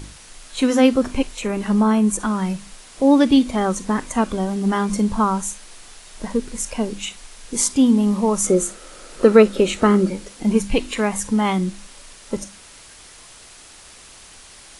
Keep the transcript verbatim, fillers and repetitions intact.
She was able to picture in her mind's eye all the details of that tableau in the mountain pass, the hopeless coach, the steaming horses, the rakish bandit and his picturesque men, but